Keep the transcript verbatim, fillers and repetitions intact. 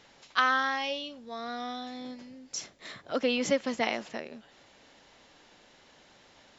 I want. Okay, you say first, then I'll tell you.